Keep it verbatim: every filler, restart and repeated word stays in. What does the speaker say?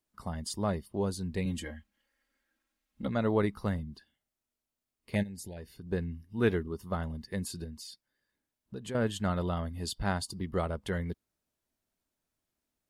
The client's life was in danger, no matter what he claimed. Cannon's life had been littered with violent incidents, the judge not allowing his past to be brought up during the